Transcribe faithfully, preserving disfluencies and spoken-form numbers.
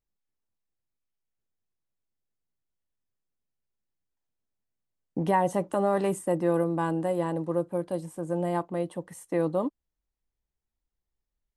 Gerçekten öyle hissediyorum ben de. Yani bu röportajı sizinle yapmayı çok istiyordum.